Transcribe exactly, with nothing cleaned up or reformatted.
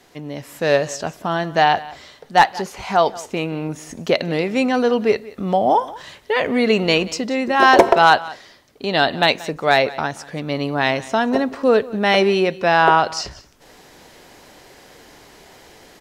in there first, I find that that just helps things get moving a little bit more. You don't really need to do that, but you know, it makes a great ice cream anyway. So I'm going to put maybe about